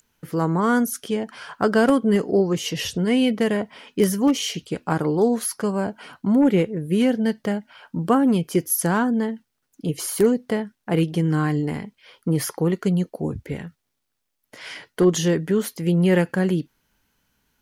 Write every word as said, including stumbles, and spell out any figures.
фламандские, огородные овощи Шнейдера, извозчики Орловского, море Вернета, баня Тициана. И все это оригинальное, нисколько не копия. Тот же бюст Венеры Калипсо